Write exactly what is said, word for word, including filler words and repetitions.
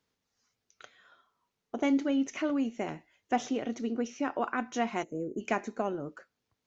Oedd e'n dweud celwyddau, felly rydw i'n gweithio o adre heddiw i gadw golwg.